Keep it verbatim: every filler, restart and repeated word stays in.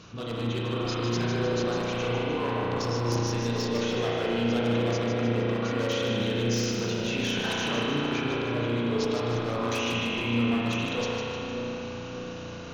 No nie będzie to dyspozycja stosowania przeciwko autosesyjne rozpoczęła pełni zanim do nas okoliczności, więc na dzień dzisiejszy chciałbym, byśmy doprowadzili do stanu sprawności i normalności tostu.